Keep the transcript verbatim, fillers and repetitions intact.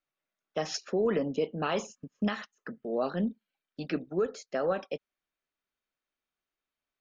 Das Fohlen wird meistens nachts geboren, die Geburt dauert etwa